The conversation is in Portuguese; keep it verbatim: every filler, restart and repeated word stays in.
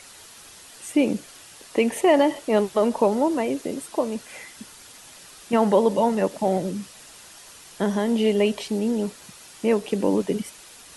Sim, tem que ser, né? Eu não como, mas eles comem. E é um bolo bom, meu, com aham, de leite ninho. Meu, que bolo delicioso.